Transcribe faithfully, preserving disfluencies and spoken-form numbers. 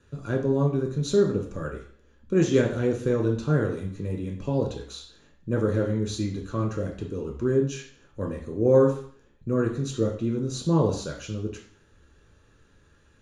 I belong to the Conservative Party, but as yet I have failed entirely in Canadian politics, never having received a contract to build a bridge or make a wharf, nor to construct even the smallest section of the